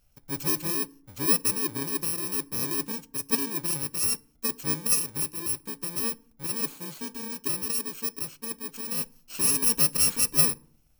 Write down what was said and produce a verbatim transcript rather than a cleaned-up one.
જો જો જો તમે ગુનેગારોને પહેલેથી જ પકડી લીધા હતા તો છેલ્લા અડધા કલાકથી તમે મને સીસીટીવી કેમેરા વિશે પ્રશ્નો પૂછીને શા માટે ત્રાસ આપ્યો?